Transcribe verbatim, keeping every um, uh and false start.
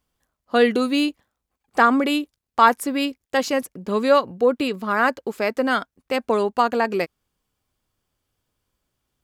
हळडुवी, तांबडी, पाचवी तशेंच धव्यो बोटी व्हाळांत उफेतना ते पळोवपाक लागले.